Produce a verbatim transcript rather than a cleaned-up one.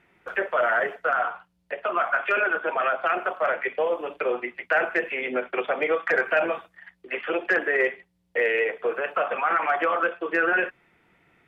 para esta, estas vacaciones de Semana Santa, para que todos nuestros visitantes y nuestros amigos queretanos disfruten de, eh, pues de esta Semana Mayor, de estos días de